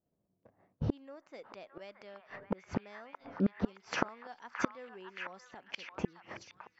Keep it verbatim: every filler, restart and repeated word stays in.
He noted that whether the smell became stronger after the rain was subjective.